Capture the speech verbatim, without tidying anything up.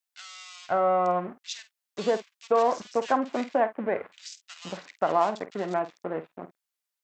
uh, že to to, kam jsem se jakoby dostala, řekněme, ačkoliv jsem